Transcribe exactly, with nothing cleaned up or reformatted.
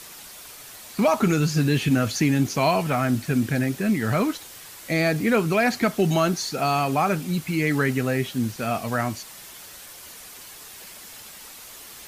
Welcome to this edition of Seen and Solved. I'm Tim Pennington, your host. And, you know, the last couple of months, uh, a lot of E P A regulations uh, around